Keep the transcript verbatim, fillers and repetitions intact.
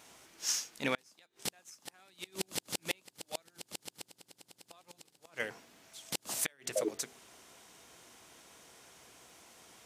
Anyways, yep, that's how you make water, bottled water. It's very difficult to